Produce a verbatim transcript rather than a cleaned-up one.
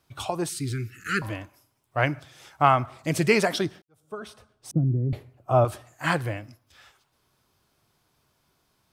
We call this season Advent, right? Um, and today is actually the first Sunday of Advent.